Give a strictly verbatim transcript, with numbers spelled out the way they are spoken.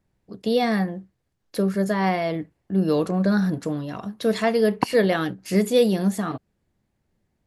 酒店就是在旅游中真的很重要，就是它这个质量直接影响。